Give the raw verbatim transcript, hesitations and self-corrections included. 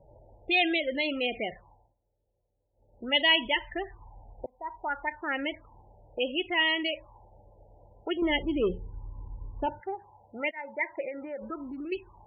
téeméer nay meetar meɗa jakka e sappo a quatre cent mètres e hitande ujuna ɗiɗi sappo meɗa jakka e nder dogdi ndi